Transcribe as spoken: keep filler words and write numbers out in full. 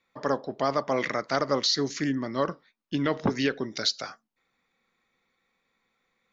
preocupada pel retard del seu fill menor i no podia contestar.